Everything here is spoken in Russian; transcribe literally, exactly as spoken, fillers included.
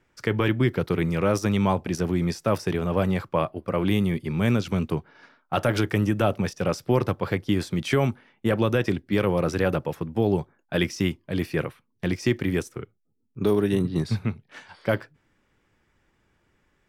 борьбы, который не раз занимал призовые места в соревнованиях по управлению и менеджменту, а также кандидат мастера спорта по хоккею с мячом и обладатель первого разряда по футболу Алексей Алиферов. Алексей, приветствую. Добрый день, Денис. Как